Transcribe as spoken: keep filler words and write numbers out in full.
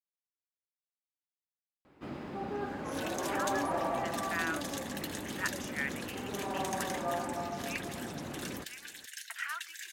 How do you